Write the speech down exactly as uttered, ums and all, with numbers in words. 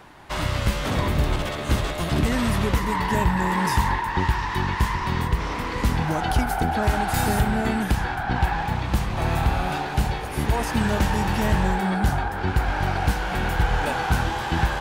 Ends with beginnings. What keeps the planet spinning? Uh, force from the beginning.